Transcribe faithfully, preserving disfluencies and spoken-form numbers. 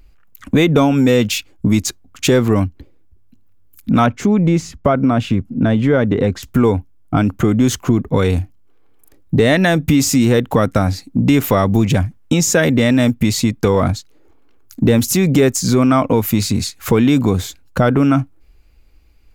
wey don merge wit Chevron. Na through dis partnership Nigeria dey explore and produce crude oil. The N N P C headquarters dey for Abuja, inside the N N P C Towers. Dem still get zonal offices for Lagos, Kaduna,